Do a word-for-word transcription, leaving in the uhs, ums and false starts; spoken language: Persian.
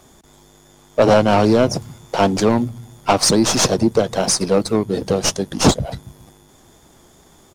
و در نهایت پنجم، افزایش شدید در تحصیلات و بهداشت بیشتر.